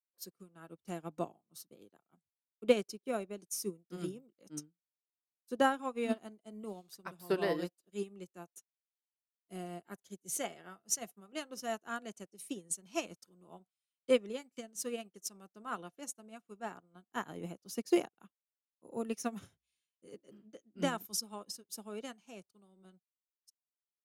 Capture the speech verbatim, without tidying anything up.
också kunna adoptera barn och så vidare. Och det tycker jag är väldigt sunt och mm. rimligt. Mm. Så där har vi en, en norm som det har varit rimligt att, eh, att kritisera. Sen får man väl ändå säga att anledningen till att det finns en heteronorm, det är väl egentligen så enkelt som att de allra flesta människor i världen är ju heterosexuella. Och, och liksom, mm. därför så har, så, så har ju den heteronormen